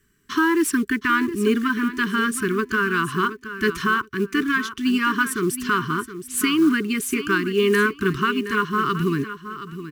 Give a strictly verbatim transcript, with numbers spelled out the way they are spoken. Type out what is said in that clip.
आहारसङ्कटान् निर्वहन्तः सर्वकाराः तथा अन्ताराष्ट्रियाः संस्थाः सेन् वर्यस्य कार्येण प्रभाविताः अभवन्।